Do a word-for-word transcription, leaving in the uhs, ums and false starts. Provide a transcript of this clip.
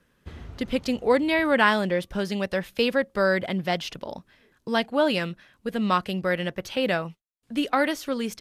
depicting ordinary Rhode Islanders posing with their favorite bird and vegetable, like William with a mockingbird and a potato. The artist released